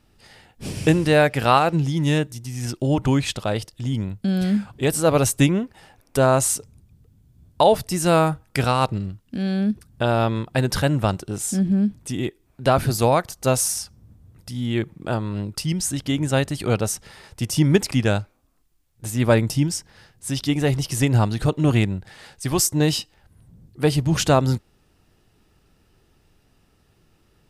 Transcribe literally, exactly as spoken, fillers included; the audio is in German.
in der geraden Linie, die dieses O durchstreicht, liegen. Mhm. Jetzt ist aber das Ding, dass auf dieser Geraden mhm. ähm, eine Trennwand ist, mhm. die dafür sorgt, dass die ähm, Teams sich gegenseitig oder dass die Teammitglieder des jeweiligen Teams sich gegenseitig nicht gesehen haben. Sie konnten nur reden. Sie wussten nicht, welche Buchstaben sind